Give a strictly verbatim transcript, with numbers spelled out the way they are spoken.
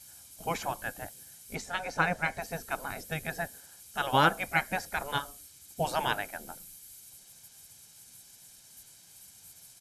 खुश होते थे। इस तरह की सारी प्रैक्टिसेस करना, इस तरीके से तलवार की प्रैक्टिस करना उस जमाने के अंदर।